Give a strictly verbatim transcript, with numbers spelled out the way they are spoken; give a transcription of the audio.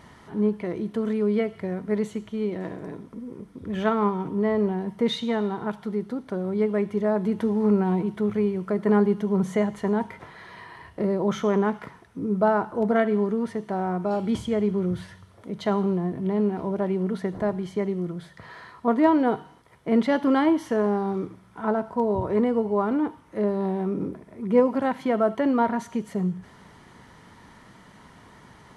Nik iturri horiek bereziki Jeanen tesian hartu ditut, horiek baitira ditugun iturri ukaiten alditugun zehatzenak, osoenak, ba obrari buruz eta ba biziari buruz, Etxaunen obrari buruz eta biziari buruz. Ordean, entxeatu naiz, halako enegogoan, geografia baten marrazkitzen.